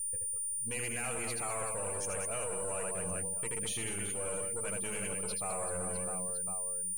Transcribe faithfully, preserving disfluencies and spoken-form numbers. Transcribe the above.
maybe now he's powerful, he's like, oh, well, I can like pick and choose what, what I'm doing with this power and this power and power. And